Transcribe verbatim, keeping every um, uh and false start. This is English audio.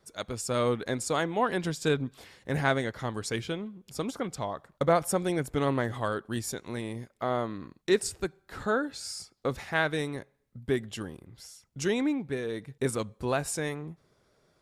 episode, and so I'm more interested in having a conversation. So I'm just going to talk about something that's been on my heart recently. Um, it's the curse of having big dreams. Dreaming big is a blessing